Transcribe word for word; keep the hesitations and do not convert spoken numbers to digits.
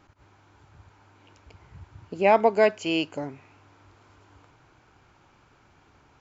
я богатейка